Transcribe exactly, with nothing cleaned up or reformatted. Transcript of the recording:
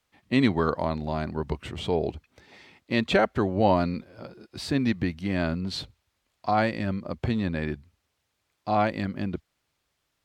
anywhere online where books are sold. In chapter one, uh, Cindy begins, I am opinionated. I am